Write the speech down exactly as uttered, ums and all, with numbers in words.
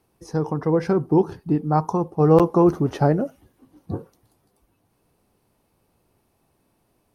In her controversial book Did Marco Polo Go to China?